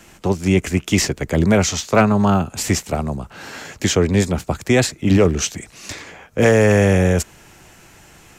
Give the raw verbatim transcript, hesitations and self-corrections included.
το διεκδικήσετε. Καλημέρα στο στράνομα, στη στράνομα της ορεινής ναυπακτίας Ηλιόλουστη. Ε,